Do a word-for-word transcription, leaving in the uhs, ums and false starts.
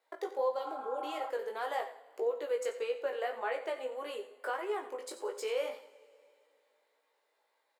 போகாம மூடியே இருக்கிறதுனால போட்டு வச்ச பேப்பர்ல மழை தண்ணி ஊறி கரையான் புடிச்சு போச்சே.